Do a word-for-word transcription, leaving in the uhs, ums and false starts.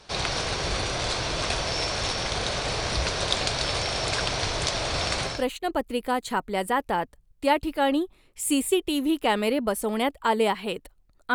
प्रश्नपत्रिका छापल्या जातात त्या ठिकाणी सीसीटीव्ही कॅमेरे बसवण्यात आले आहेत.